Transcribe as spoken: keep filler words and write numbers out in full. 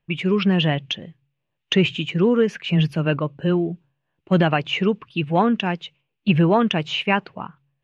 robić różne rzeczy. Czyścić rury z księżycowego pyłu, podawać śrubki, włączać i wyłączać światła,